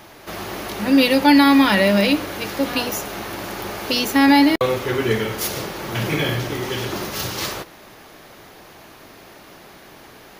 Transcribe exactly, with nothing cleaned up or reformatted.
मेरे का नाम आ रहा है भाई, एक तो पीस पीसा मैंने।